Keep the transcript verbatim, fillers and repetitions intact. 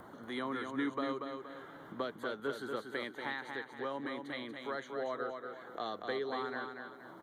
the owner's new boat. But uh, this is a fantastic, well-maintained freshwater uh, bay liner.